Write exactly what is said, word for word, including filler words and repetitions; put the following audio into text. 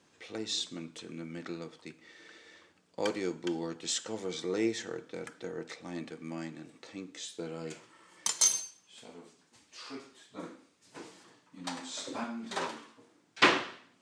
placement in the middle of the audio board discovers later that they're a client of mine and thinks that I sort of tricked them, you know, spammed them